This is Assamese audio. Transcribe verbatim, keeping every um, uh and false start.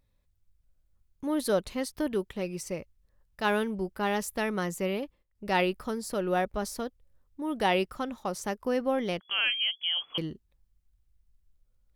মোৰ যথেষ্ট দুখ লাগিছে কাৰণ বোকা ৰাস্তাৰ মাজেৰে গাড়ীখন চলোৱাৰ পাছত মোৰ গাড়ীখন সঁচাকৈয়ে বৰ লেতেৰা আছিল।